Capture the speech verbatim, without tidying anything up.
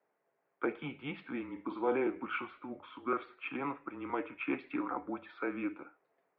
Такие действия не позволяют большинству государств-членов принимать участие в работе Совета.